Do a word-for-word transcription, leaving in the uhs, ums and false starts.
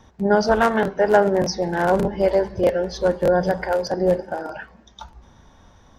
No solamente las mencionadas mujeres dieron su ayuda a la causa libertadora.